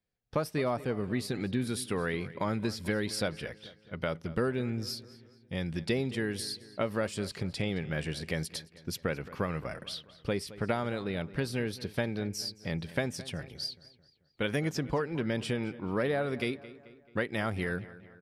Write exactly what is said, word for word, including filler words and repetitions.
plus the author of a recent Meduza story on this very subject, about the burdens and the dangers of Russia's containment measures against the spread of coronavirus, placed predominantly on prisoners, defendants, and defense attorneys. But I think it's important to mention right out of the gate, right now here,